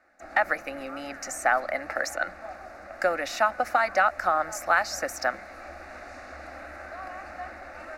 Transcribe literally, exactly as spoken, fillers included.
Everything you need to sell in person. Go to shopify.com slash system.